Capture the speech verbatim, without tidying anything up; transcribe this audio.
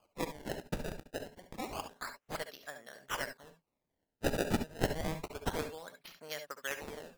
What are the unknown gentlemen? The table and never radio.